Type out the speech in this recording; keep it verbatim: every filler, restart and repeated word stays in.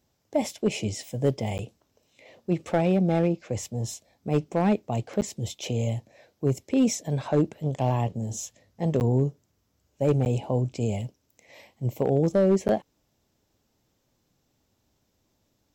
Best wishes for the day. We pray a Merry Christmas, made bright by Christmas cheer, with peace and hope and gladness, and all they may hold dear. And for all those that